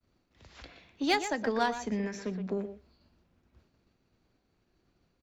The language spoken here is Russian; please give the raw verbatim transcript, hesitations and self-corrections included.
Я согласен на судьбу.